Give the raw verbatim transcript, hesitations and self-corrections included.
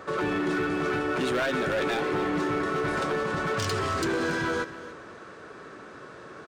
He's riding it right now.